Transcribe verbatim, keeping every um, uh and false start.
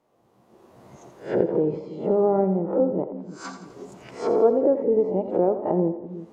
At least sure are an improvement. So let me go through this next row and